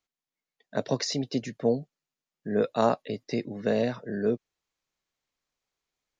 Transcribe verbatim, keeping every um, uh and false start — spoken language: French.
À proximité du pont, le a été ouvert le